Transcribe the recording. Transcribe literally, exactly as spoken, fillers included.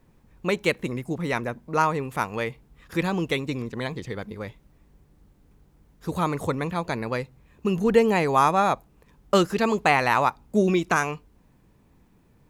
ไม่เก็ตสิ่งที่กูพยายามจะเล่าให้มึงฟังเว้ยคือถ้ามึงเก่งจริงมึงจะไม่นั่งเฉยๆแบบนี้เว้ยคือความเป็นคนแม่งเท่ากันนะเว้ยมึงพูดได้ไงวะว่าแบบเออคือถ้ามึงแปลแล้วอ่ะกูมีตังค์